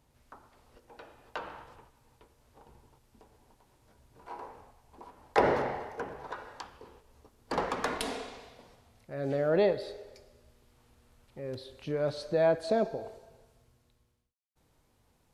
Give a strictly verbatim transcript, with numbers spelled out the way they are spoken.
And there it is. It's just that simple.